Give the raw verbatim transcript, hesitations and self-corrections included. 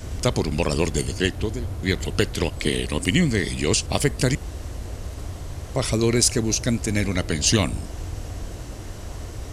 Está por un borrador de decreto del gobierno Petro que, en opinión de ellos, afectaría a trabajadores que buscan tener una pensión.